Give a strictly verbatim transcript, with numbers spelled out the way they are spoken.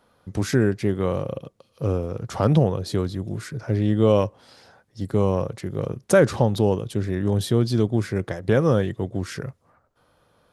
不是这个呃传统的《西游记》故事，它是一个一个这个再创作的，就是用《西游记》的故事改编的一个故事。